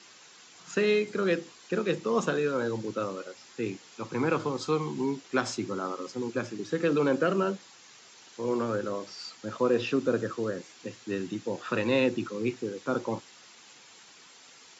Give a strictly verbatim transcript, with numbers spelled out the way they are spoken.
Sí, creo que, creo que todos salieron de computadoras. Sí, los primeros son, son un clásico, la verdad, son un clásico. Y sé que el Doom Eternal fue uno de los mejores shooters que jugué. Es del tipo frenético, ¿viste? De estar con